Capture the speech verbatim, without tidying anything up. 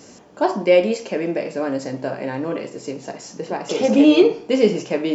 cause daddy's cabin bag is the one in the center and I know that it's the same size that's why I say it's cabin this is his cabin